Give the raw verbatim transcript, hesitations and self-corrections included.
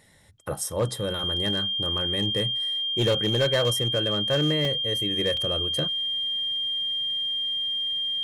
a las ocho de la mañana normalmente. Y lo primero que hago siempre al levantarme es ir directo a la ducha.